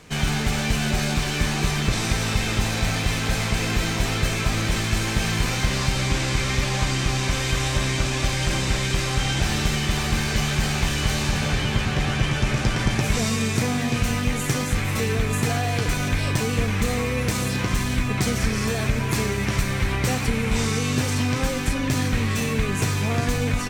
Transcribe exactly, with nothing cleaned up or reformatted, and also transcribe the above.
This is empty. Got to release hearts and many years apart.